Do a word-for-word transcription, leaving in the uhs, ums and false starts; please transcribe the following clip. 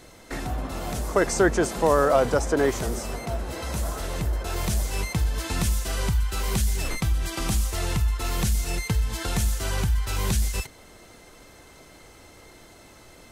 Quick searches for uh, destinations.